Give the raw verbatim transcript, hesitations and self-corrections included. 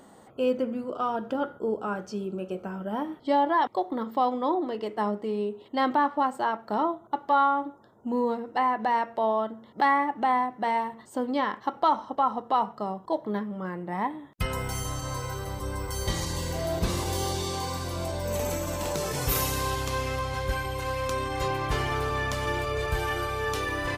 a w r dot org ไม่เกตาวระยอรับกกหนังฟองโนไม่เกตาวตีนำป้าฟ้าสาบก็อปองมัวบาบาปอนบาบาบาสัญญาฮับปอฮับปอฮับปอก็กกนางมานระ